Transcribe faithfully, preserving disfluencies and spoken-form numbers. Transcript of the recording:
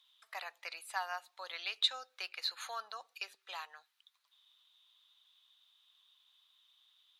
caracterizadas por el hecho de que su fondo es plano.